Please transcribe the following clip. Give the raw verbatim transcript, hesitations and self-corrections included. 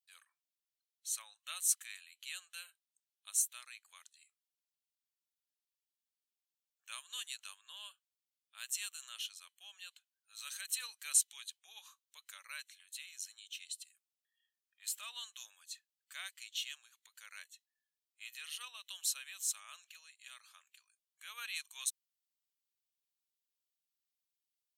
Солдатская легенда о Старой Гвардии. Давно-недавно, а деды наши запомнят, захотел Господь Бог покарать людей за нечестие. И стал он думать, как и чем их покарать. И держал о том совет соангелы и архангелы. Говорит Господь.